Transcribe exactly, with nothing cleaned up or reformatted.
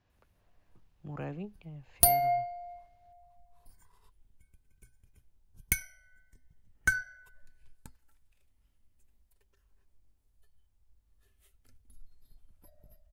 Муравьиная ферма.